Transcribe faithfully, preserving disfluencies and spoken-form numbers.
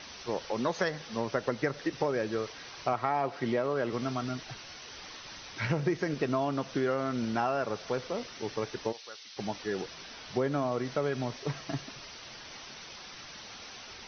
o, o no sé, no, o sea, cualquier tipo de ayuda, ajá, auxiliado de alguna manera. Pero dicen que no, no obtuvieron nada de respuestas, o sea, que todo fue así como que, bueno, ahorita vemos.